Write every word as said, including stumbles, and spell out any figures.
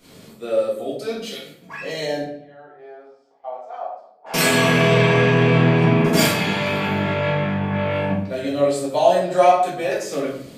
the voltage, and here is how it sounds. Now you'll notice the volume dropped a bit, so to